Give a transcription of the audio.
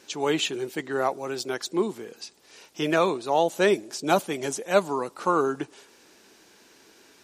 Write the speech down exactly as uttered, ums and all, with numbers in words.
situation and figure out what his next move is. He knows all things. Nothing has ever occurred